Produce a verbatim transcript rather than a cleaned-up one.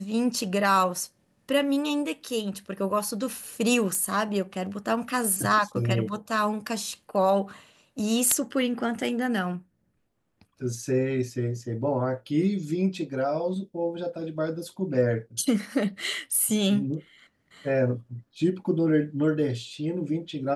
vinte graus. Pra mim ainda é quente, porque eu gosto do frio, sabe? Eu quero botar um casaco, eu quero Sei, botar um cachecol. E isso por enquanto ainda não. sei, sei, sei. Bom, aqui vinte graus, o povo já está debaixo das cobertas. Sim. É, típico do nor- nordestino, vinte graus.